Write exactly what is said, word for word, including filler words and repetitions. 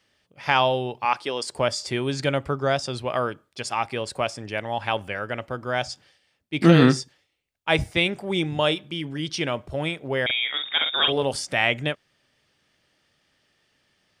how Oculus Quest two is going to progress as well, or just Oculus Quest in general, how they're going to progress. Because mm-hmm. I think we might be reaching a point where we're a little stagnant.